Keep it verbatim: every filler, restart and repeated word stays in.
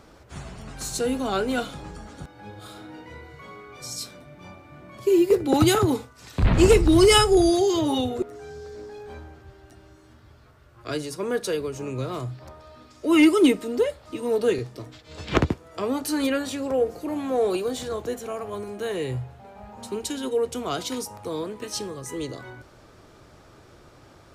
진짜 이거 아니야. 진짜 이게, 이게 뭐냐고. 이게 뭐냐고. 아니지, 선물자 이걸 주는 거야. 오, 이건 예쁜데? 이건 얻어야겠다. 아무튼 이런 식으로 코론모 이번 시즌 업데이트를 하러 봤는데 전체적으로 좀 아쉬웠던 패치인 것 같습니다.